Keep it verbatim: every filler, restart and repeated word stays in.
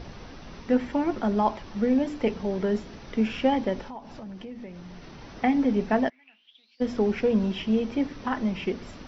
The forum allowed various stakeholders to share their thoughts on giving and the development of future social initiative partnerships.